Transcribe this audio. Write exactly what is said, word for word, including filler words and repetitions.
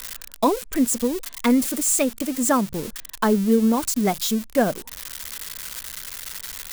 On principle, and for the sake of example, I will not let you go."